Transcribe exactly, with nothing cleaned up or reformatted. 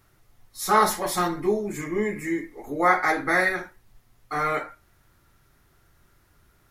cent soixante-douze rue du Roi Albert un